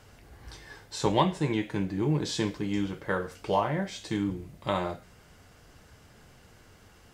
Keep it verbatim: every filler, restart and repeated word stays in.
So one thing you can do is simply use a pair of pliers to uh,